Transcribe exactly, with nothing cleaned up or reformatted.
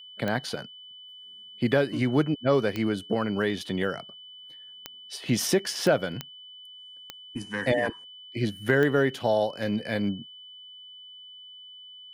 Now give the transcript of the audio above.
accent. He does. He wouldn't know that he was born and raised in Europe. He's six seven. He's very. And he's very very tall, and and